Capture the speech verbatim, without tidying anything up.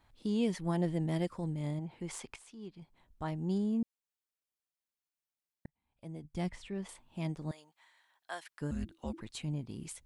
He is one of the medical men who succeed by means in the dexterous handling of good opportunities.